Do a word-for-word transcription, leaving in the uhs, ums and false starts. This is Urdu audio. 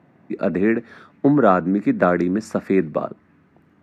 ادھیڑ عمر آدمی کی داڑھی میں سفید بال۔